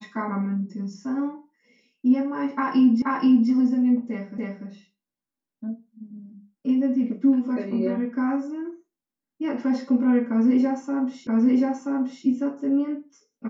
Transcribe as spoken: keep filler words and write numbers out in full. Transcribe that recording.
caro à manutenção e é mais... Ah, e, ah, e deslizamento de terra, terras. Uhum. Ainda tipo, tu vais comprar a casa, yeah, tu vais comprar a casa e já sabes, casa e já sabes exatamente